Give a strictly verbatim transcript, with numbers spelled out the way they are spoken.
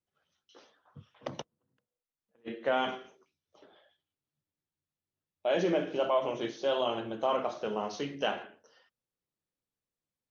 Eli esimerkkitapaus on siis sellainen, että me tarkastellaan sitä,